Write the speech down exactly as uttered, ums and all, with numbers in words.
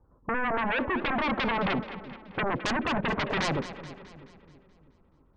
நீ என்னை நோக்கி சென்றிருக்க வேண்டும், என்னை தனிப்படுத்திருக்க கூடாது.